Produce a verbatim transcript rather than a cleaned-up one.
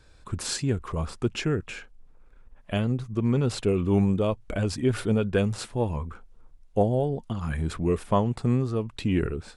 could see across the church, and the minister loomed up as if in a dense fog. All eyes were fountains of tears.